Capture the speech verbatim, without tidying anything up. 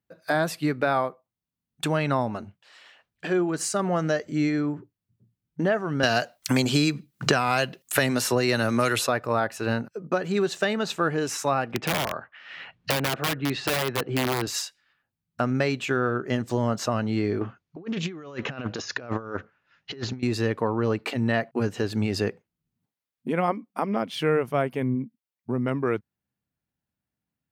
ask you about Duane Allman, who was someone that you never met. I mean, he died famously in a motorcycle accident, but he was famous for his slide guitar. And I've heard you say that he was a major influence on you. When did you really kind of discover his music or really connect with his music? You know, I'm I'm not sure if I can remember